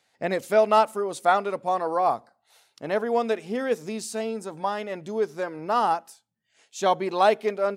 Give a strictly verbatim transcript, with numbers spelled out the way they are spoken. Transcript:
And it fell not, for it was founded upon a rock. And everyone that heareth these sayings of mine and doeth them not shall be likened unto